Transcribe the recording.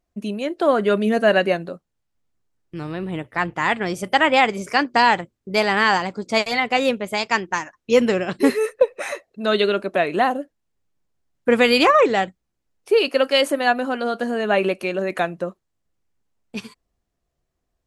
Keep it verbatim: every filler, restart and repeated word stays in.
¿Sentimiento o yo misma tarareando? No me imagino cantar, no dice tararear, dice cantar. De la nada, la escuché ahí en la calle y empecé a cantar. Bien duro. No, yo creo que para bailar. ¿Preferiría bailar? Sí, creo que se me dan mejor los dotes de baile que los de canto.